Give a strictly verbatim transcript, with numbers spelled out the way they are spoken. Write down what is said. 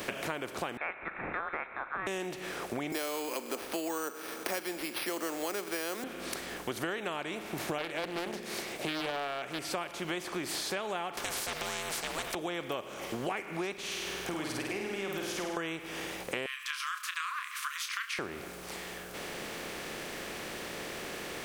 kind of climate. And we know of the four Pevensey children. One of them was very naughty, right, Edmund? He uh, he sought to basically sell out the way of the White Witch, who is the enemy of the story, and deserved to die for his treachery.